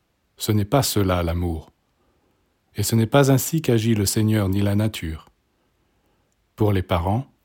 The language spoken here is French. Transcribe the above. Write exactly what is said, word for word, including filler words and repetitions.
Ce n'est pas cela l'amour. Et ce n'est pas ainsi qu'agit le Seigneur ni la nature. Pour les parents,